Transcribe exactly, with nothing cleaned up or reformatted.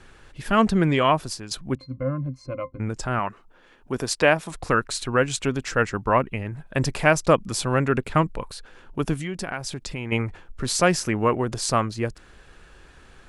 He found him in the offices which the Baron had set up in the town, with a staff of clerks to register the treasure brought in and to cast up the surrendered account books, with a view to ascertaining precisely what were the sums yet.